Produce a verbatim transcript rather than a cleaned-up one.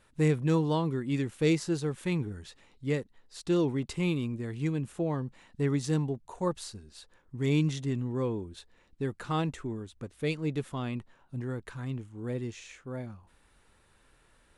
They have no longer either faces or fingers, yet, still retaining their human form, they resemble corpses, ranged in rows, their contours but faintly defined under a kind of reddish shroud.